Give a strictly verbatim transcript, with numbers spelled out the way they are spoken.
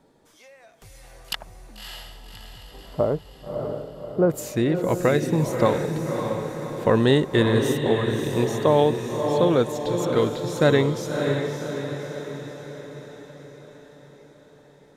Alright. Let's see if Opera is installed. For me it is already installed, so let's just go to settings.